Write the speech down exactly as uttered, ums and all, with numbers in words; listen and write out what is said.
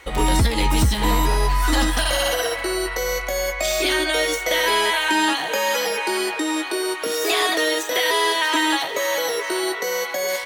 Puta soy la edición. Ya no estás, ya no estás.